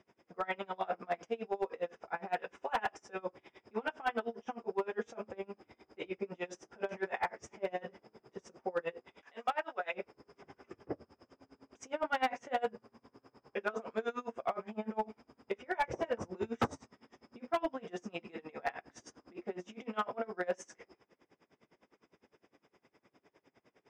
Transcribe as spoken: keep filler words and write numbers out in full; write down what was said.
grinding a lot of my table if I had it flat. So you want to find a little chunk of wood or something that you can just put under the axe head to support it. And by the way, see how my axe head, it doesn't move on the handle? If your axe head is loose, you probably just need to get a new axe, because you do not want to risk